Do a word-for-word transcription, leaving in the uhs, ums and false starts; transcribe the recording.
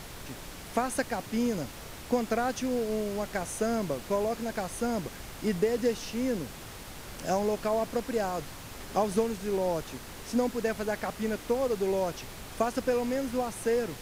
faça capina, contrate uma caçamba, coloque na caçamba e dê destino a um local apropriado aos donos de lote. Se não puder fazer a capina toda do lote, faça pelo menos o aceiro.